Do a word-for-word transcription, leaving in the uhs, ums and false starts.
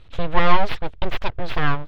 He rose with instant resolve.